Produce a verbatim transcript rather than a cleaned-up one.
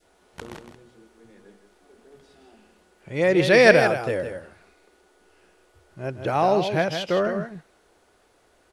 He had his head out there. That doll's hat store.